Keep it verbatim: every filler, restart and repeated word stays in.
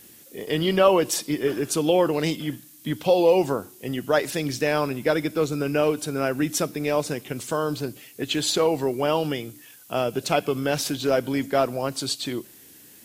And you know it's it's the Lord when he you, you pull over and you write things down and you got to get those in the notes, and then I read something else and it confirms, and it's just so overwhelming, uh, the type of message that I believe God wants us to